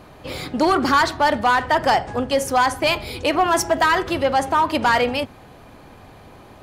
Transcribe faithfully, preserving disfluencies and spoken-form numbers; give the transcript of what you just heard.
दूरभाष पर वार्ता कर उनके स्वास्थ्य एवं अस्पताल की व्यवस्थाओं के बारे में